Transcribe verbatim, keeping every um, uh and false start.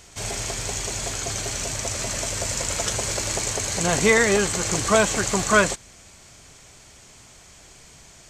Now here is the compressor compressor.